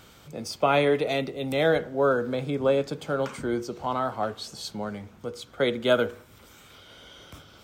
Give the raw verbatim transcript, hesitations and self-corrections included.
inspired and inerrant word, may he lay its eternal truths upon our hearts this morning. Let's pray together.